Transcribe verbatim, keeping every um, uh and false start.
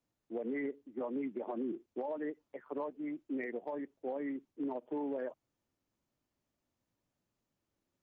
و نه جامعه جهانی و حال اخراج نیروهای قوای ناتو و